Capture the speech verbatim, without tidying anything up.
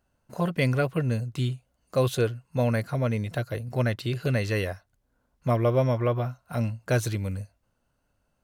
खर बेंग्राफोरनो दि गावसोर मावनाय खामानिनि थाखाय गनायथि होनाय जाया, माब्लाबा-माब्लाबा आं गाज्रि मोनो।